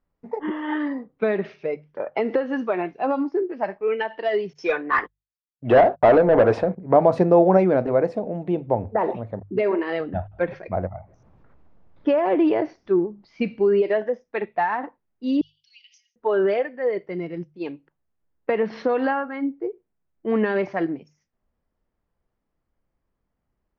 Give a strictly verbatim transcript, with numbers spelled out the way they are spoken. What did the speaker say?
Perfecto. Entonces, bueno, vamos a empezar con una tradicional. ¿Ya? Vale, me parece. Vamos haciendo una y una, ¿te parece? Un ping-pong, un Dale, ejemplo. de una, de una. Ya. Perfecto. Vale, vale. ¿Qué harías tú si pudieras despertar y tuvieras el poder de detener el tiempo, pero solamente una vez al mes?